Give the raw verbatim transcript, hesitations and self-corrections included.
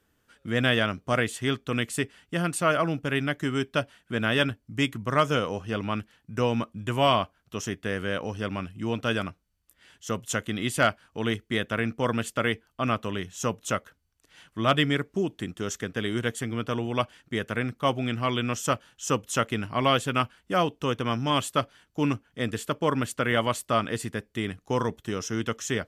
Venäjän Paris Hiltoniksi ja hän sai alun perin näkyvyyttä Venäjän Big Brother-ohjelman Dom dva tosi-T V-ohjelman juontajana. Sobtsakin isä oli Pietarin pormestari Anatoli Sobtsak. Vladimir Putin työskenteli yhdeksänkymmentäluvulla Pietarin kaupunginhallinnossa Sobtsakin alaisena ja auttoi tämän maasta, kun entistä pormestaria vastaan esitettiin korruptiosyytöksiä.